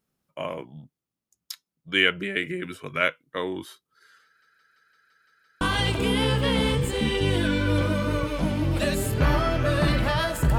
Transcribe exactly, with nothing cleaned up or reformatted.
um, the N B A games when that goes. I give it to you.